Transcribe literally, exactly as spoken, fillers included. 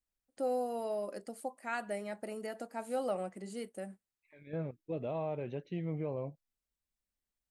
Tô, eu tô focada em aprender a tocar violão, acredita? É mesmo? Pô, da hora, já tive um violão.